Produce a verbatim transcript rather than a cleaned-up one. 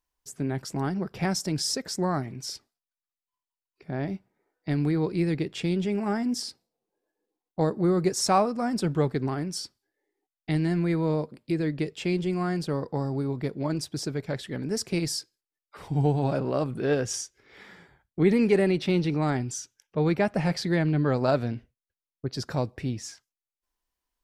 It's the next line. We're casting six lines. Okay. And we will either get changing lines, or we will get solid lines or broken lines. And then we will either get changing lines or, or we will get one specific hexagram. In this case, oh, I love this. We didn't get any changing lines, but we got the hexagram number eleven, which is called peace.